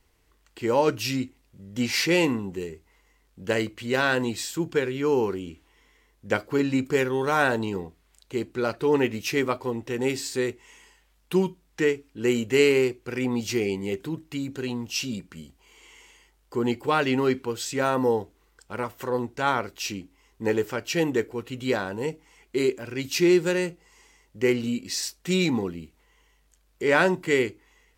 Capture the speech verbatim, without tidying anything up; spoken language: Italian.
che oggi discende dai piani superiori, da quell'iperuranio che Platone diceva contenesse tutte le idee primigenie, tutti i principi con i quali noi possiamo raffrontarci nelle faccende quotidiane e ricevere degli stimoli e anche